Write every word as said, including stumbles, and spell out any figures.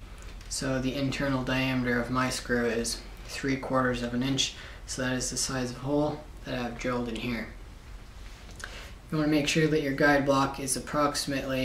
So the internal diameter of my screw is three quarters of an inch, so that is the size of hole that I've drilled in here. You want to make sure that your guide block is approximately